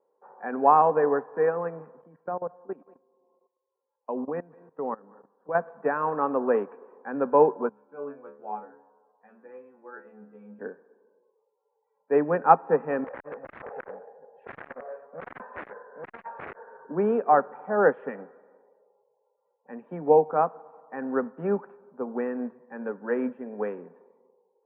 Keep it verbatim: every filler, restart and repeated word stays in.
And while they were sailing, he fell asleep. A windstorm swept down on the lake, and the boat was filling with water, and they were in danger. They went up to him. We are perishing. And he woke up and rebuked the wind and the raging waves,